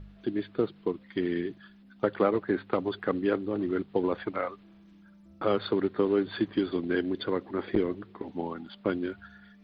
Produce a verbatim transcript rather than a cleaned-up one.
optimistas porque está claro que estamos cambiando a nivel poblacional, uh, sobre todo en sitios donde hay mucha vacunación, como en España,